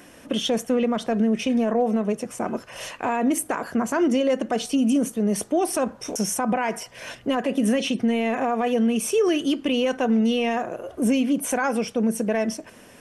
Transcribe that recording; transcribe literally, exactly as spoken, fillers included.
Предшествовали масштабные учения ровно в этих самых а, местах. На самом деле это почти единственный способ собрать а, какие-то значительные а, военные силы и при этом не заявить сразу, что мы собираемся